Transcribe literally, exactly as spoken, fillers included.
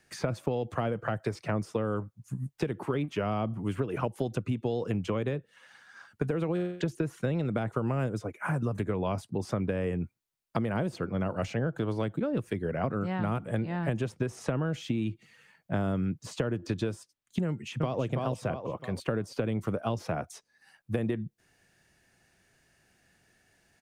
successful private practice counselor, did a great job, was really helpful to people, enjoyed it. But there was always just this thing in the back of her mind. It was like, I'd love to go to law school someday. And I mean, I was certainly not rushing her because it was like, well, you'll figure it out or yeah, not. And yeah. and just this summer, she um, started to just, you know, she bought like she an bought, LSAT bought, book and started studying for the LSATs. Then did